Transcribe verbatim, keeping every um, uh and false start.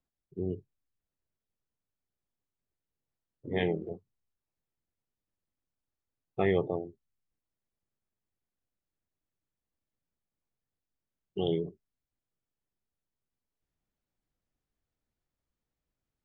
مم. يعني ايوه طبعا. ايوه.